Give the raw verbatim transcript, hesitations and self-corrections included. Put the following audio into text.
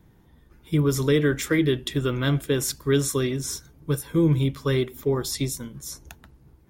He was later traded to the Memphis Grizzlies, with whom he played four seasons.